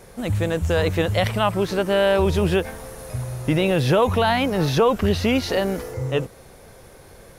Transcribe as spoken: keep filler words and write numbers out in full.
Ik vind het, uh, ik vind het echt knap hoe ze, dat, uh, hoe, ze, hoe ze die dingen zo klein en zo precies en het